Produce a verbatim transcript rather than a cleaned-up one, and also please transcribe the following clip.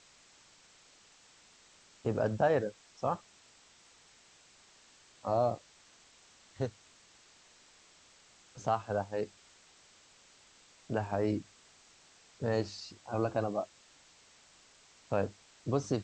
يبقى الدايرة صح؟ اه صح، ده حقيقي. ده حقيقي. ماشي، اقول لك انا بقى. طيب بص